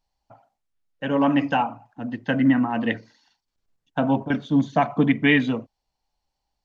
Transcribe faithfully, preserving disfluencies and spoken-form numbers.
ero la metà, a detta di mia madre. Avevo perso un sacco di peso